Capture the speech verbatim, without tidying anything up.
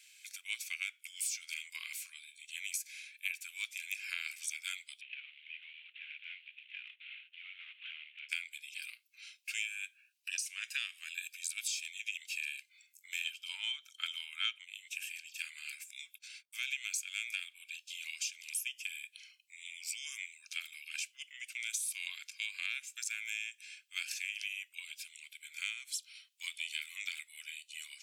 ارتباط فقط دوست شدن با افراد دیگه نیست. ارتباط یعنی حرف زدن با دیگران، نگاه کردن به دیگران یا لبخند زدن به دیگران. توی قسمت اول اپیزود شنیدیم که مرداد علیرغم اینکه خیلی کم حرف بود ولی مثلا درباره گیاهشناسی که موضوع مورد علاقش بود میتونه ساعتها حرف بزنه و خیلی با اعتماد به نفس با دیگران درباره گیاه